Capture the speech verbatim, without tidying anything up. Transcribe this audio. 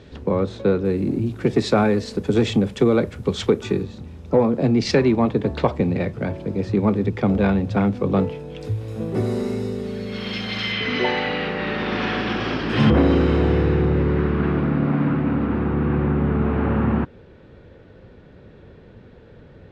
was uh, the, he criticised the position of two electrical switches. Oh, and he said he wanted a clock in the aircraft. I guess he wanted to come down in time for lunch.